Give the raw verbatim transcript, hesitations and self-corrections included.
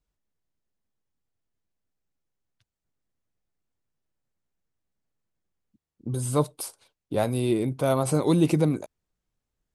بالظبط. يعني انت مثلا قول لي كده من